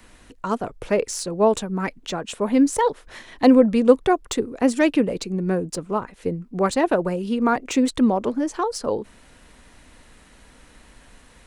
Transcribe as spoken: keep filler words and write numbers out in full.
The other place Sir Walter might judge for himself, and would be looked up to as regulating the modes of life in whatever way he might choose to model his household.